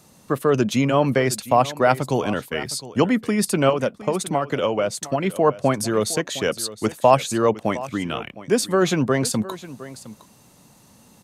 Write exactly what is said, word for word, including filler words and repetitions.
Prefer the genome-based Phosh graphical interface, you'll be pleased to know that post-market O S twenty-four point oh six ships with Phosh zero point three nine. This version brings some